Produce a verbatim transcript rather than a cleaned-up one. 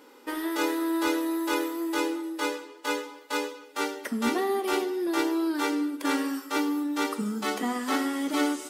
Kemarin ulang tahunku tak ada